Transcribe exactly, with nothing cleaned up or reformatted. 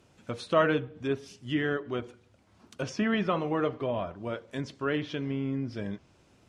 I've started this year with a series on the Word of God, what inspiration means and